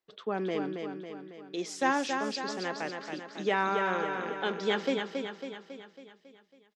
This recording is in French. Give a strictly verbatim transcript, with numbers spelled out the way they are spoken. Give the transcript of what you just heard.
toi-même. Et ça, je pense que ça n'a pas de prix. Il y a un, un bienfait